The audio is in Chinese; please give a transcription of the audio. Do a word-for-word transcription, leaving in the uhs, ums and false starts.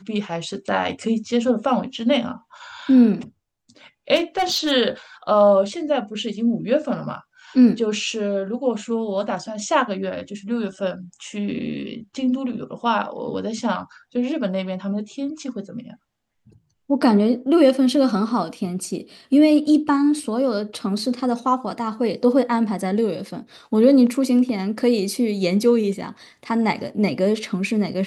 币还是在可以接受的范围之内啊。嗯哎，但是呃，现在不是已经五月份了嘛？嗯就是如果说我打算下个月，就是六月份去京都旅游的话，我我在想，就日本那边他们的天气会怎么样？我感觉六月份是个很好的天气，因为一般所有的城市它的花火大会都会安排在六月份。我觉得你出行前可以去研究一下，它哪个哪个城市哪个